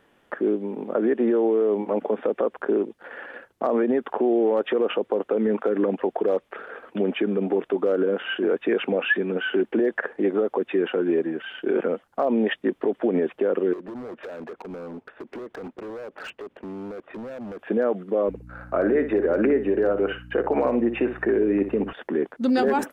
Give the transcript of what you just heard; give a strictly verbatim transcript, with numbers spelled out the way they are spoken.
că ieri eu am constatat că am venit cu același apartament care l-am procurat muncind în Portugalia și aceeași mașină și plec exact cu aceeași avere și am niște propuneri chiar de mulți ani de acum să plec în privat și tot mă țineam, mă țineau alegeri, alegeri iarăși și acum am decis că e timpul să plec. Dumneavoastră